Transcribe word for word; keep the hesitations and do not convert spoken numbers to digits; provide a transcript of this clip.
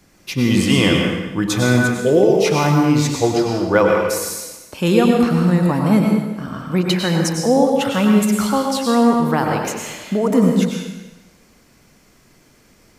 Museum returns all Chinese cultural relics. 대형 박물관은 uh, returns all Chinese cultural relics. 모든